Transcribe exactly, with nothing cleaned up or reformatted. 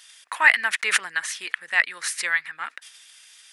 Quite enough devil in us yet without your stirring him up.